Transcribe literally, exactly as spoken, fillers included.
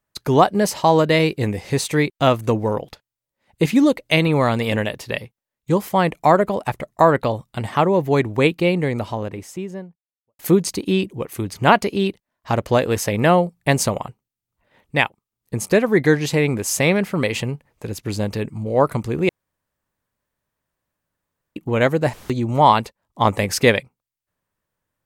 gluttonous holiday in the history of the world. If you look anywhere on the internet today, you'll find article after article on how to avoid weight gain during the holiday season, what foods to eat, what foods not to eat, how to politely say no, and so on. Now, instead of regurgitating the same information that is presented more completely, eat whatever the hell you want on Thanksgiving.